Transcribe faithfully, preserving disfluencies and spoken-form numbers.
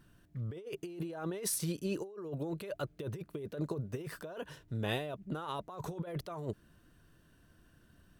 बे area में सी ई ओ लोगों के अत्यधिक वेतन को देखकर मैं अपना आपा खो बैठता हूँ।